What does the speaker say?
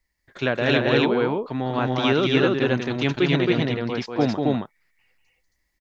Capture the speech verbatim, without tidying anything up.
clara del huevo como batido durante un tiempo y genera un tipo de espuma.